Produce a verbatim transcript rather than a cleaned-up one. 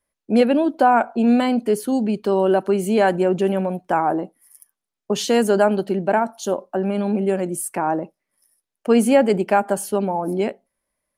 Mi è venuta in mente subito la poesia di Eugenio Montale, Ho sceso dandoti il braccio almeno un milione di scale, poesia dedicata a sua moglie,